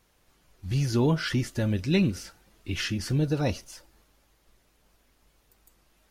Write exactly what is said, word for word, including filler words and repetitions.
Wieso schießt der mit links? Ich schieße mit rechts.